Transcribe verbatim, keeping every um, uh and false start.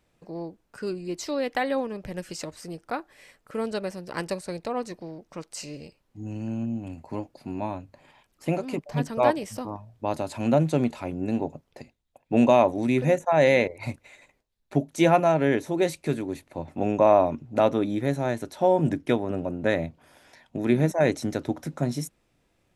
그 위에 추후에 딸려오는 베네핏이 없으니까 그런 점에서 안정성이 떨어지고 그렇지. 음, 그렇구만. 음, 다 생각해보니까 장단이 있어. 뭔가, 맞아. 장단점이 다 있는 것 같아. 뭔가 우리 근, 회사에 음, 복지 하나를 소개시켜주고 싶어. 뭔가 나도 이 회사에서 처음 느껴보는 건데, 우리 음, 회사에 진짜 독특한 시스템이